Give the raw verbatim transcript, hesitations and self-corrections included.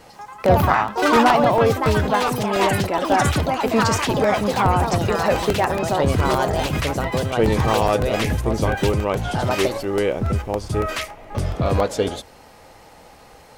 Go far. You might not always be the best when you're younger, but if you just keep working hard, you'll hopefully get the results. Training hard and if things aren't going right. Training hard and if things aren't going right, just work through it and think positive. Um, I'd say just